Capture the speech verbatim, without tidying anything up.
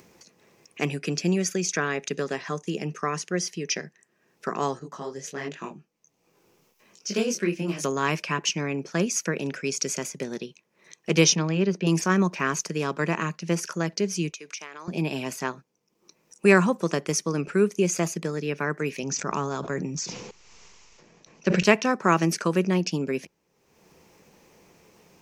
and who continuously strive to build a healthy and prosperous future for all who call this land home. Today's briefing has a live captioner in place for increased accessibility. Additionally, it is being simulcast to the Alberta Activist Collective's YouTube channel in A S L. We are hopeful that this will improve the accessibility of our briefings for all Albertans. The Protect Our Province COVID nineteen briefing